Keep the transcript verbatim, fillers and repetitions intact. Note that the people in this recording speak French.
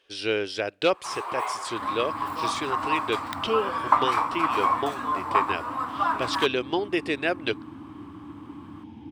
Je, j'adopte cette attitude-là. Je suis en train de tourmenter le monde des ténèbres. Parce que le monde des ténèbres ne